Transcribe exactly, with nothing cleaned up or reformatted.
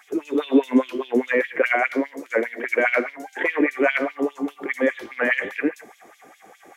uma, uma, uma, uma estrada, uma coisa integrada, realizar uma, uma primeira semestre